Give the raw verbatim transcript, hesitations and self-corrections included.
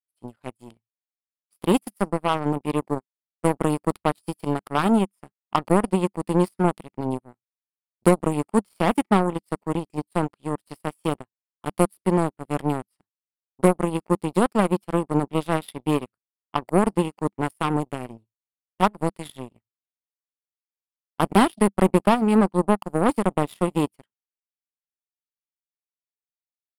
не ходили. Встретятся, бывало, на берегу, добрый якут почтительно кланяется, а гордый якут и не смотрит на него. Добрый якут сядет на улице курить лицом к юрте соседа, а тот спиной повернется. Добрый якут идет ловить рыбу на ближайший берег, а гордый якут на самый дальний. Так вот и жили. Однажды пробегал мимо глубокого озера большой ветер.